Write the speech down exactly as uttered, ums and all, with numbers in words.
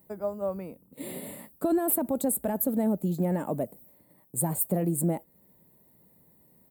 Konal sa počas pracovného týždňa na obed. Zastreli sme